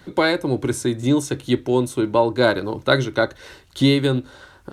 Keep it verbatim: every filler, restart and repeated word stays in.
Поэтому присоединился к японцу и болгарину, так же как Кевин